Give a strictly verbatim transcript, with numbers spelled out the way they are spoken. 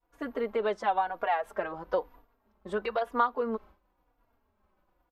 રીતે બચાવવાનો પ્રયાસ કર્યો હતો. જો કે બસમાં કોઈ